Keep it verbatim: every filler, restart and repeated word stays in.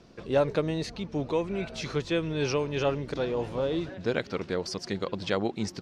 Jan Kamieński, pułkownik, cichociemny żołnierz Armii Krajowej. Dyrektor białostockiego oddziału Instytutu